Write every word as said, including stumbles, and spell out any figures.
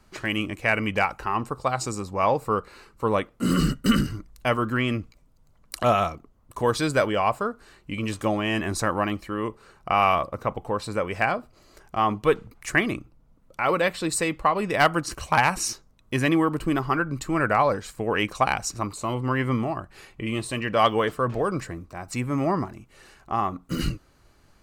training academy dot com for classes as well for, for like evergreen uh, courses that we offer. You can just go in and start running through uh, a couple courses that we have. Um, but training, I would actually say probably the average class is anywhere between one hundred dollars and two hundred dollars for a class. Some some of them are even more. If you're going to send your dog away for a board and train, that's even more money. Um,